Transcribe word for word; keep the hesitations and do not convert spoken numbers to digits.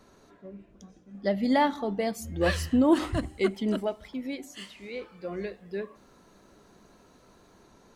La villa Roberts-Doisneau est une voie privée située dans le de